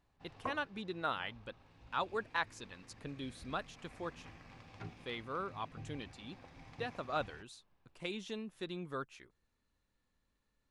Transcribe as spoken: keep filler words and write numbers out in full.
It cannot be denied, but outward accidents conduce much to fortune. Favor, opportunity, death of others, occasion fitting virtue.